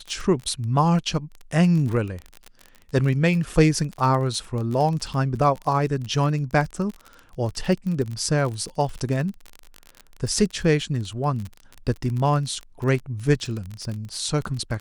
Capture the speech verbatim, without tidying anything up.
troops march up angrily, then remain facing ours for a long time without either joining battle or taking themselves off again, the situation is one that demands great vigilance and circumspection.